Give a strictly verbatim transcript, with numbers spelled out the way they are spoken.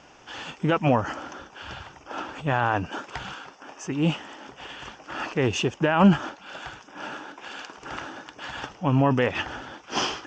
You got more. Yan. See? Okay, shift down. One more be.